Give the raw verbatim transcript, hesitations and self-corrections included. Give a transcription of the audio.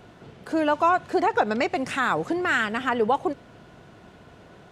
คือแล้วก็คือถ้าเกิดมันไม่เป็นข่าวขึ้นมานะคะหรือว่าคุณ